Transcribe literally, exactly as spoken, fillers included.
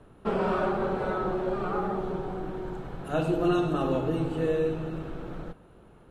عرض می‌کنم مواقعی که